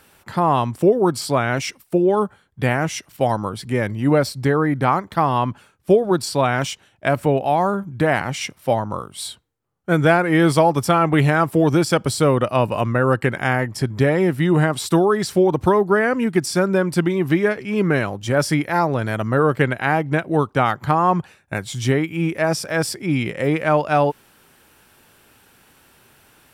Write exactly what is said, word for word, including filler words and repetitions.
com forward slash four dash farmers. Again, usdairy.com forward slash FOR dash farmers. And that is all the time we have for this episode of American Ag Today. If you have stories for the program, you could send them to me via email, Jesse Allen at American Ag Network dot com. That's J E S S E A L L